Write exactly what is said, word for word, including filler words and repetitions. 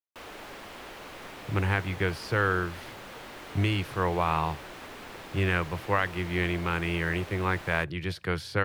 I'm gonna have you go serve me for a while, you know, before I give you any money or anything like that. You just go serve.